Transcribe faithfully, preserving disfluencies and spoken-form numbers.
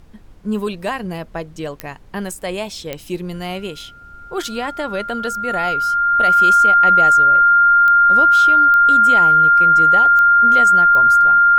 Не вульгарная подделка, а настоящая фирменная вещь. Уж я-то в этом разбираюсь, профессия обязывает. В общем, идеальный кандидат для знакомства.